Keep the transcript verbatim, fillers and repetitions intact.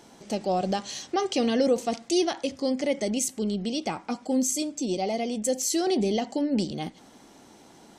corda, ma anche una loro fattiva e concreta disponibilità a consentire la realizzazione della combine.